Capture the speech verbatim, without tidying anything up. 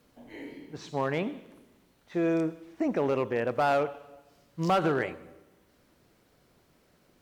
this morning to think a little bit about mothering.